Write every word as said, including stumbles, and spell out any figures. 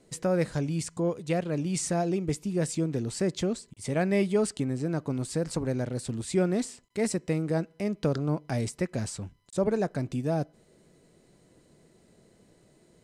El Estado de Jalisco ya realiza la investigación de los hechos y serán ellos quienes den a conocer sobre las resoluciones que se tengan en torno a este caso. Sobre la cantidad